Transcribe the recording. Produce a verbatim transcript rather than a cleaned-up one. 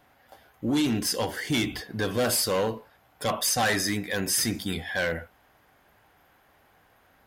Winds of hit the vessel, capsizing and sinking her.